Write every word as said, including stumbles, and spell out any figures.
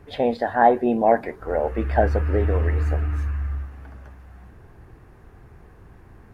changed to Hy-Vee Market Grill because of legal reasons.